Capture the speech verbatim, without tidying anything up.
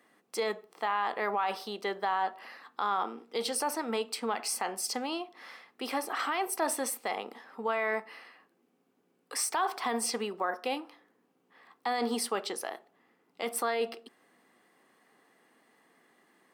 did that or why he did that. Um, it just doesn't make too much sense to me, because Hines does this thing where stuff tends to be working and then he switches it. It's like